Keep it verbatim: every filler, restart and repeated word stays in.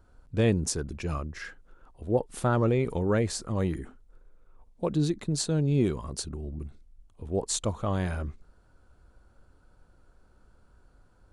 "Then," said the judge, "of what family or race are you?" "What does it concern you?" answered Alban. "Of what stock I am."